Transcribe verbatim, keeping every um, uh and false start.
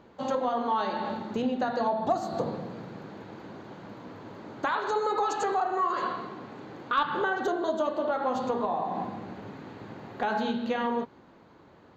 কষ্টকর নয়, তিনি তাতে অভ্যস্ত, তার জন্য কষ্টকর নয়, আপনার জন্য যতটা কষ্টকর। কাজী কিয়ামত